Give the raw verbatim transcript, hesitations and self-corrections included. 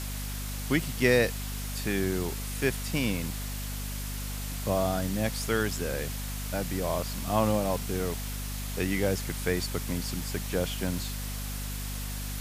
If we could get to fifteen by next Thursday, that'd be awesome. I don't know what I'll do, but you guys could Facebook me some suggestions.